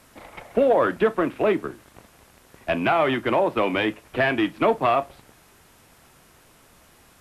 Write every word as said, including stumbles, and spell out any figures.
Four different flavors. And now you can also make candied snow pops